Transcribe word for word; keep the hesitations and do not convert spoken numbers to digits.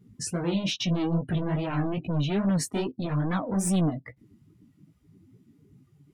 slovenščine in primerjalne književnosti Jana Ozimek.